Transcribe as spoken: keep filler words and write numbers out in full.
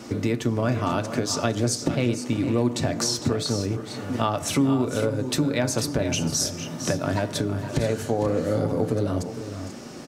dear to my heart, because I just paid the road tax personally uh, through uh, two air suspensions that I had to pay for uh, over the last